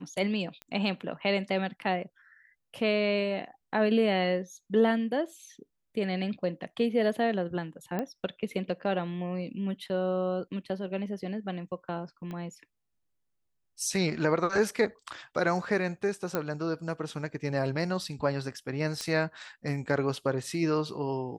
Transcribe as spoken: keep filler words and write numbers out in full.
no sé, el mío, ejemplo, gerente de mercadeo, ¿qué habilidades blandas tienen en cuenta? Quisiera saber las blandas, ¿sabes? Porque siento que ahora muy, mucho, muchas organizaciones van enfocadas como a eso. Sí, la verdad es que para un gerente estás hablando de una persona que tiene al menos cinco años de experiencia en cargos parecidos o